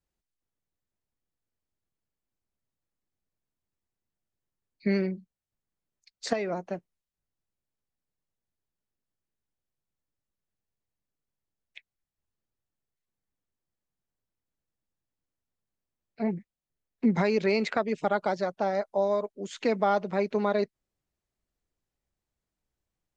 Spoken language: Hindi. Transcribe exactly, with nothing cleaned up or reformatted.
हम्म। सही बात है। भाई रेंज का भी फर्क आ जाता है, और उसके बाद भाई तुम्हारे